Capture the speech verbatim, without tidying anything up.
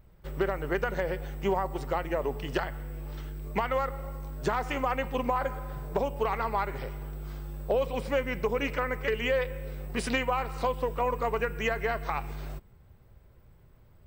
मेरा निवेदन है कि वहां कुछ गाड़ियां रोकी जाए। मानवर झांसी मानीपुर मार्ग बहुत पुराना मार्ग है और उसमें भी दोहरीकरण के लिए पिछली बार सौ सौ करोड़ का बजट दिया गया था।